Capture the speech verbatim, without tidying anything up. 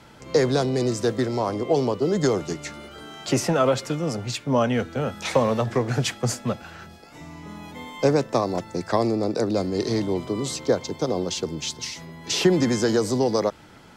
Evlenmenizde bir mani olmadığını gördük. Kesin araştırdınız mı? Hiçbir mani yok değil mi? Sonradan problem çıkmasınlar. Evet damat bey, kanunen evlenmeye eğil olduğunuz gerçekten anlaşılmıştır. Şimdi bize yazılı olarak